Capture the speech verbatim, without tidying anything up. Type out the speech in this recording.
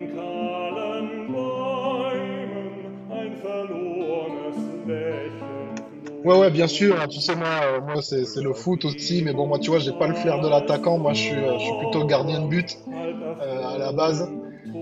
Ouais, ouais, bien sûr. Hein, tu sais, moi, euh, moi c'est c'est le foot aussi. Mais bon, moi, tu vois, j'ai pas le flair de l'attaquant. Moi, je suis, euh, je suis plutôt gardien de but euh, à la base.